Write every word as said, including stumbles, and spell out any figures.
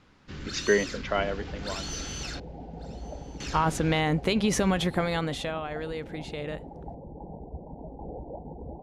experience and try everything once. Awesome, man. Thank you so much for coming on the show. I really appreciate it.